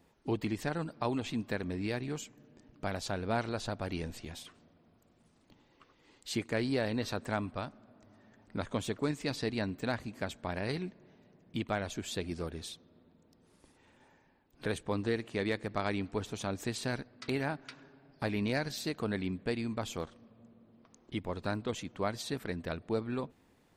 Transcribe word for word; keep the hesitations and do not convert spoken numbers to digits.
Utilizaron a unos intermediarios para salvar las apariencias. Si caía en esa trampa, las consecuencias serían trágicas para él y para sus seguidores. Responder que había que pagar impuestos al César era alinearse con el imperio invasor y, por tanto, situarse frente al pueblo